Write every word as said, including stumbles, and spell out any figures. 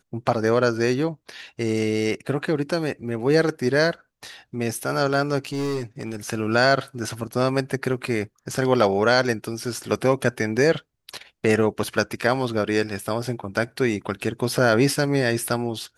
un par de horas de ello. Eh, creo que ahorita me, me voy a retirar. Me están hablando aquí en el celular. Desafortunadamente creo que es algo laboral, entonces lo tengo que atender. Pero pues platicamos, Gabriel, estamos en contacto y cualquier cosa avísame, ahí estamos